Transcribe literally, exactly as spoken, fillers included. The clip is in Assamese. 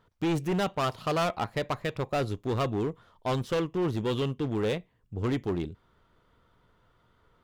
পিছদিনা পাঠশালাৰ আশে-পাশে থকা জোপোহাবোৰ অঞ্চলটোৰ জীৱ-জন্তুবোৰে ভৰি পৰিল।